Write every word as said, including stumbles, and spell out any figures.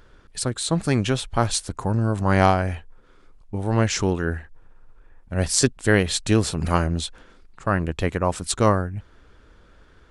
It's like something just past the corner of my eye, over my shoulder, and I sit very still sometimes, trying to take it off its guard.